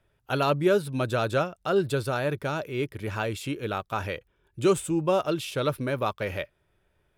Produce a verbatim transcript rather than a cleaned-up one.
الأبيض مجاجہ الجزائر کا ایک رہائشی علاقہ ہے جو صوبہ الشلف میں واقع ہے۔